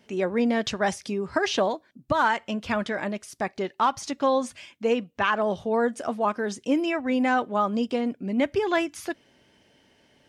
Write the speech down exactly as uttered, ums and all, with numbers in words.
the arena to rescue Herschel, but encounter unexpected obstacles. They battle hordes of walkers in the arena while Negan manipulates the